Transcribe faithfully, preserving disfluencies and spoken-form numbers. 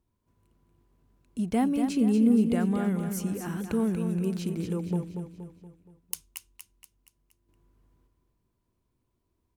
Ìdá méjì nínú ìdá márùn-ún ti àádọ́rin ní méjìlélọ́gbọ̀n.